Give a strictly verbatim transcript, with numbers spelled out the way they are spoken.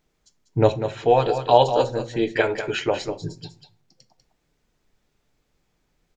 Noch bevor das Auslassventil ganz geschlossen ist.